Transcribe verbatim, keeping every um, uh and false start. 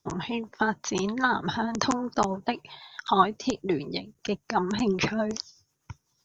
重慶發展南向通道的海鐵聯營極感興趣